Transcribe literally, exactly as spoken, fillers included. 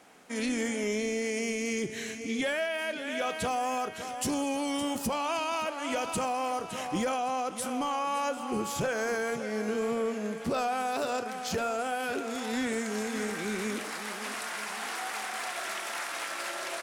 Yel yatar, tufan yatar, yatmaz Hüseyin'in perçemi.